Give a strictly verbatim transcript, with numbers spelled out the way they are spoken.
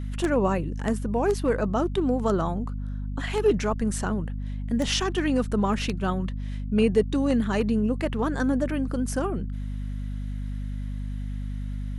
After a while, as the boys were about to move along, a heavy dropping sound and the shuddering of the marshy ground made the two in hiding look at one another in concern.